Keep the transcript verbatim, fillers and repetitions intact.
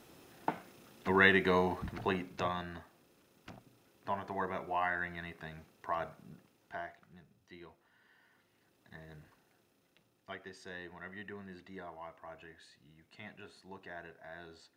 ready to go, complete, done. Don't have to worry about wiring anything, prod pack deal. And like they say, whenever you're doing these D I Y projects, you can't just look at it as